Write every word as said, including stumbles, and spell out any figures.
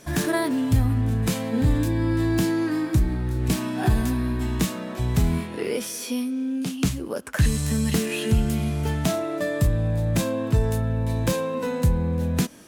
хранен. Весенний в открытом режиме.